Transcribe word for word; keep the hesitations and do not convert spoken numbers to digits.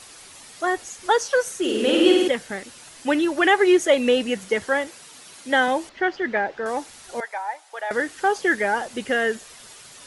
Let's let's just see. Maybe it's different. When you whenever you say maybe it's different, no, trust your gut, girl or guy, whatever. Trust your gut because